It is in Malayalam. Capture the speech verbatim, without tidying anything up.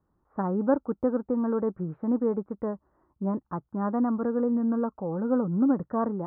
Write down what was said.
സൈബർ കുറ്റകൃത്യങ്ങളുടെ ഭീഷണി പേടിച്ചിട്ട് ഞാൻ അജ്ഞാത നമ്പറുകളിൽ നിന്നുള്ള കോളുകളൊന്നും എടുക്കാറില്ല.